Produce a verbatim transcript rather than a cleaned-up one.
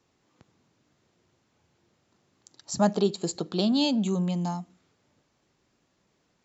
смотреть выступление дюмина